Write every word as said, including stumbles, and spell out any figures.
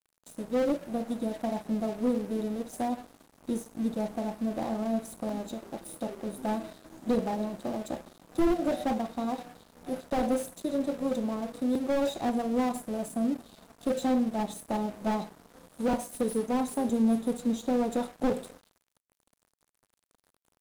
Severek ve diğer tarafında will verilirse biz diğer tarafında da arrives koyacak. otuz dokuzda bir variant olacak. Gelin qırxa baxar. qırxda student good mark in English as a last lesson. Keçən dərsdə və last sözü varsa cümlə keçmişdə olacaq good.